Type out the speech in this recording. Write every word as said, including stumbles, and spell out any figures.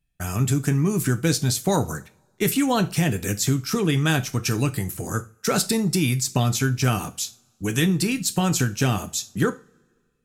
who can move your business forward. If you want candidates who truly match what you're looking for, trust Indeed Sponsored Jobs. With Indeed Sponsored Jobs, you're